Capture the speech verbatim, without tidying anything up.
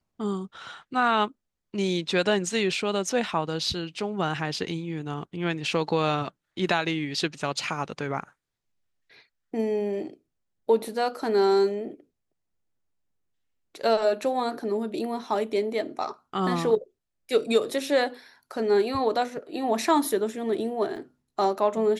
嗯，那你觉得你自己说的最好的是中文还是英语呢？因为你说过意大利语是比较差的，对吧？嗯，我觉得可能呃中文可能会比英文好一点点吧，但是我嗯就有就是可能因为我当时因为我上学都是用的英文，呃，高中的